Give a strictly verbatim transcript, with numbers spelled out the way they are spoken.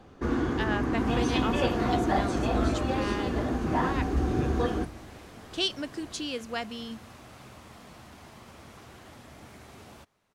Uh, Beth Bennett, also from S N L's Launchpad, back. Kate Micucci is Webby.